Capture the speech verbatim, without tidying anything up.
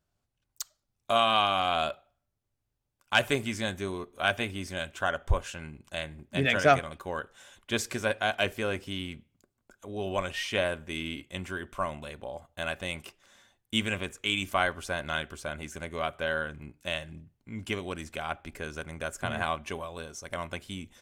Uh, I think he's gonna do. I think he's gonna try to push and and, and try to so? get on the court. Just because I I feel like he will want to shed the injury prone label, and I think even if it's eighty-five percent, ninety percent, he's gonna go out there and and give it what he's got, because I think that's kind of mm-hmm. how Joel is. Like, I don't think he